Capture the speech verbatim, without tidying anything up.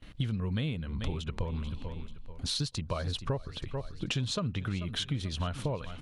even Romain imposed upon me, assisted by his property, which in some degree excuses my folly.